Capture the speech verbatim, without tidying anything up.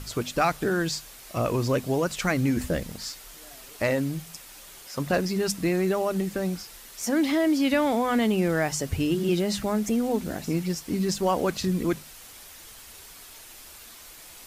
switch doctors. Uh, it was like, well, let's try new things. And sometimes you just you don't want new things. Sometimes you don't want a new recipe. You just want the old recipe. You just you just want what you what.